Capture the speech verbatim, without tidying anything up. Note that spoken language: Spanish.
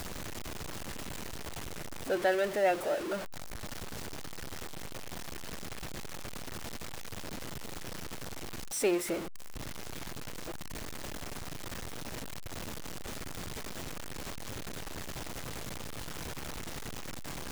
Totalmente de acuerdo. Sí, sí.